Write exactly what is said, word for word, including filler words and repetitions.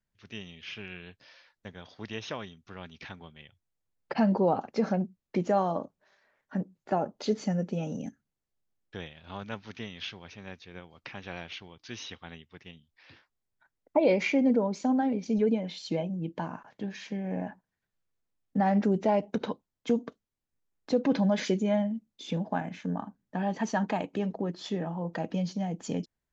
一部电影是那个《蝴蝶效应》，不知道你看过没有？看过，就很比较很早之前的电影。对，然后那部电影是我现在觉得我看下来是我最喜欢的一部电影。它也是那种相当于是有点悬疑吧，就是男主在不同就不就不同的时间循环是吗？当然他想改变过去，然后改变现在的结局。